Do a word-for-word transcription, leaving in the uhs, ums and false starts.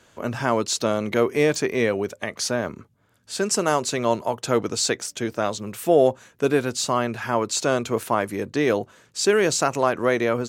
and Howard Stern go ear-to-ear with X M. Since announcing on October the sixth, two thousand four that it had signed Howard Stern to a five-year deal, Sirius Satellite Radio has